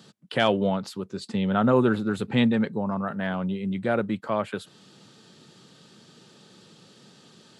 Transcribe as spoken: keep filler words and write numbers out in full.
Cal wants with this team. And I know there's there's a pandemic going on right now, and you and you got to be cautious.